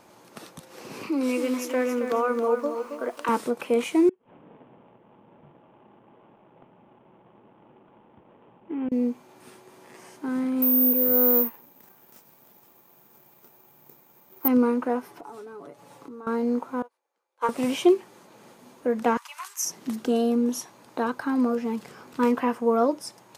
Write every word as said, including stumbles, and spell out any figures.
And you're going to start in Bar Mobile, go to Application. And find your, find Minecraft, oh no wait, Minecraft Pocket Edition. Go to Documents, Games dot com, Mojang, Minecraft Worlds.